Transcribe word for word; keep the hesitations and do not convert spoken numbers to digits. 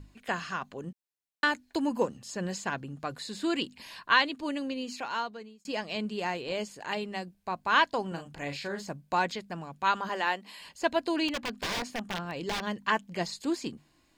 kahapon at tumugon sa nasabing pagsusuri. Ani po ng Ministro Albanese, ang N D I S ay nagpapatong ng pressure sa budget ng mga pamahalaan sa patuloy na pagtaas ng pangangailangan at gastusin